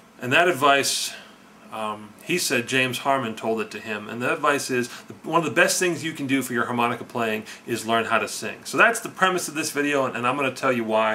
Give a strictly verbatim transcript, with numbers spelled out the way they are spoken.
And that advice, um, he said James Harmon told it to him, and that advice is, one of the best things you can do for your harmonica playing is learn how to sing. So that's the premise of this video, and I'm going to tell you why.